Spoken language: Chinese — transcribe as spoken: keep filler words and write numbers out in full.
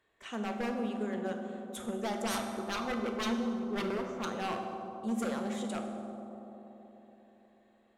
看到关注一个人的存在价值，然后也关注我们想要以怎样的视角